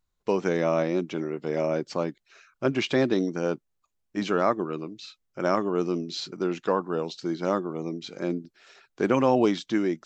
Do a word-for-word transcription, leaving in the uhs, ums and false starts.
both A I and generative A I. It's like understanding that these are algorithms, and algorithms, there's guardrails to these algorithms, and they don't always do